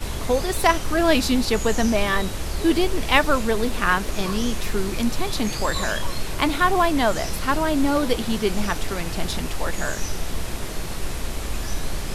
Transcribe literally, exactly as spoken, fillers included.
cul-de-sac relationship with a man who didn't ever really have any true intention toward her. And how do I know this? How do I know that he didn't have true intention toward her?